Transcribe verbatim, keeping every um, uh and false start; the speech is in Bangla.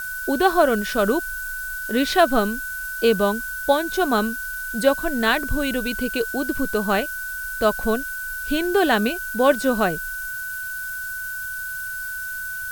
উদাহরণস্বরূপ, ঋষভম এবং পঞ্চমম যখন নাটভৈরবী থেকে উদ্ভূত হয়, তখন হিন্দোলামে বর্জ্য হয়।